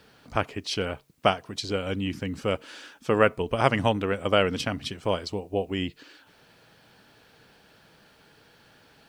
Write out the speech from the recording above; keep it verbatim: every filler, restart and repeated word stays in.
package uh, back, which is a, a new thing for, for Red Bull. But having Honda there in the championship fight is what, what we